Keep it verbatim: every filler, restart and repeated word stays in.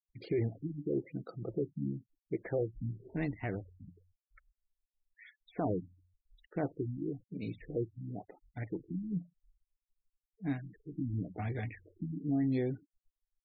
including organization and competition, recursion, and inheritance. So, first of all, we need to open up Agile P M, and we're doing that by going to Point Menu,